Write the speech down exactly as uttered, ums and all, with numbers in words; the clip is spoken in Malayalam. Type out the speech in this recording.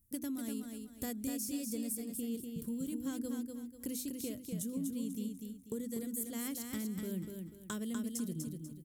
ഗതമായി തദ്ദേശീയ ജനസംഖ്യയിൽ ഭൂരിഭാഗവും കൃഷിക്ക് ജൂം രീതി, ഒരുതരം സ്ലാഷ് ആൻഡ് ബേൺ അവലംബിച്ചിരുന്നു.